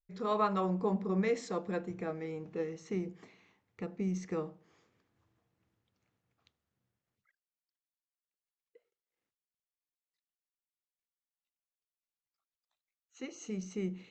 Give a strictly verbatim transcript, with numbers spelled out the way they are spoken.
Trovano un compromesso praticamente, sì, capisco. Sì, sì, sì.